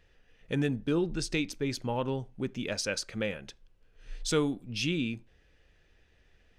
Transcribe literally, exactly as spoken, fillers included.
and then build the state space model with the S S command. So G